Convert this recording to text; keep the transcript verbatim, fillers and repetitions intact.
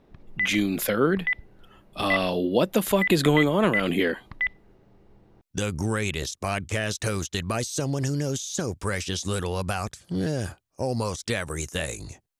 June third? Uh, what the fuck is going on around here? The greatest podcast hosted by someone who knows so precious little about, eh, almost everything.